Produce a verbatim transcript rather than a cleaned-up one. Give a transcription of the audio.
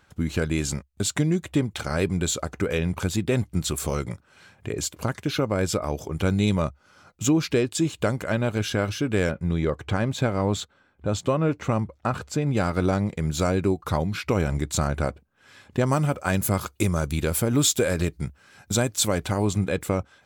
Bücher lesen. Es genügt, dem Treiben des aktuellen Präsidenten zu folgen. Der ist praktischerweise auch Unternehmer. So stellt sich dank einer Recherche der New York Times heraus, dass Donald Trump achtzehn Jahre lang im Saldo kaum Steuern gezahlt hat. Der Mann hat einfach immer wieder Verluste erlitten. Seit zweitausend etwa